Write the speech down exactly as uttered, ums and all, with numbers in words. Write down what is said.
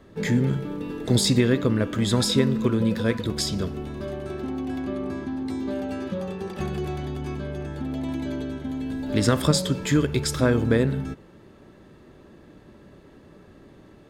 Cumes, considérée comme la plus ancienne colonie grecque d'Occident. Les infrastructures extra-urbaines